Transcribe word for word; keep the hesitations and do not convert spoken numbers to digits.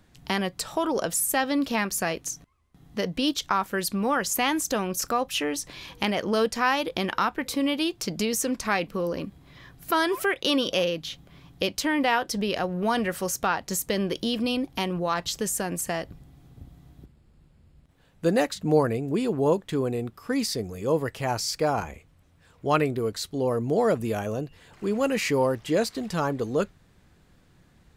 and a total of seven campsites. The beach offers more sandstone sculptures, and at low tide, an opportunity to do some tide pooling. Fun for any age. It turned out to be a wonderful spot to spend the evening and watch the sunset. The next morning, we awoke to an increasingly overcast sky. Wanting to explore more of the island, we went ashore just in time to look